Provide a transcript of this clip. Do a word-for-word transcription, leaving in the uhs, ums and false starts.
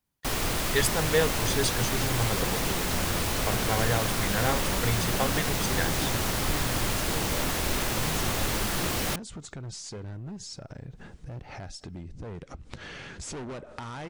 És també el procés que s'usa en la metal·lúrgia, per treballar els minerals principalment oxidats. That's what's going to sit on this side. That has to be theta. So what I